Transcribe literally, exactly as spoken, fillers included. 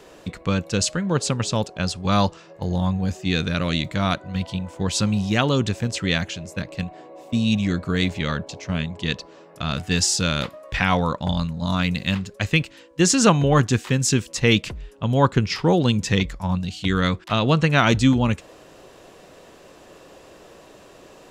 But uh, springboard somersault as well, along with the, uh, that all you got, making for some yellow defense reactions that can feed your graveyard to try and get uh, this uh, power online. And I think this is a more defensive take, a more controlling take on the hero. Uh, one thing I do want to